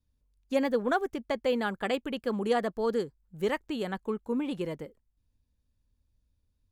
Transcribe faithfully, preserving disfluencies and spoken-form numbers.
எனது உணவுத் திட்டத்தை நான் கடைப்பிடிக்க முடியாதபோது விரக்தி எனக்குள் குமிழிகிறது.